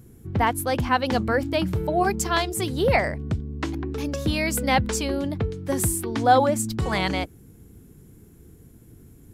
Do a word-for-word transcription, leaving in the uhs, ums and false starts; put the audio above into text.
That's like having a birthday four times a year. And here's Neptune, the slowest planet.